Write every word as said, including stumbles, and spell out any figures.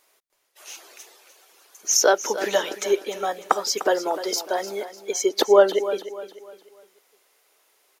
Sa popularité émane principalement d'Espagne et ses toiles et